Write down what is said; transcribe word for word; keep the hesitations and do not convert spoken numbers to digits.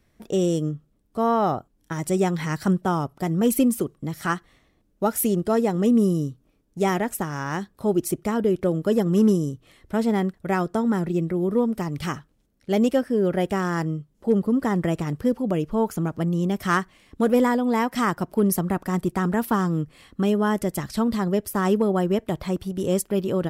เองก็อาจจะยังหาคำตอบกันไม่สิ้นสุดนะคะวัคซีนก็ยังไม่มียารักษาโควิด สิบเก้า โดยตรงก็ยังไม่มีเพราะฉะนั้นเราต้องมาเรียนรู้ร่วมกันค่ะและนี่ก็คือรายการภูมิคุ้มกันรายการเพื่อผู้บริโภคสำหรับวันนี้นะคะหมดเวลาลงแล้วค่ะขอบคุณสำหรับการติดตามรับฟังไม่ว่าจะจากช่องทางเว็บไซต์ ดับเบิลยู ดับเบิลยู ดับเบิลยู ดอท ไทย พี บี เอส เรดิโอ